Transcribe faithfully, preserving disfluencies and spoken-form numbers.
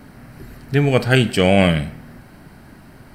네모가 다 있죠.